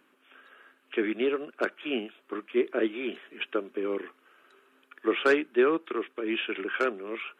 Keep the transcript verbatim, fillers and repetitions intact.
que vinieron aquí porque allí están peor. Los hay de otros países lejanos